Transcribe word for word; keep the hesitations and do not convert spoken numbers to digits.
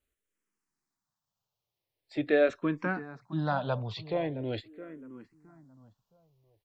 Si te das cuenta, la, la música en nuestra